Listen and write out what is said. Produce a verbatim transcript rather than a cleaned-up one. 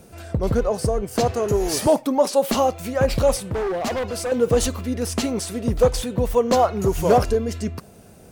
Man könnte auch sagen vaterlos. Smoke, du machst auf hart wie ein Straßenbauer, aber bist eine weiche Kopie des Kings, wie die Wachsfigur von Martin Luther. Nachdem ich die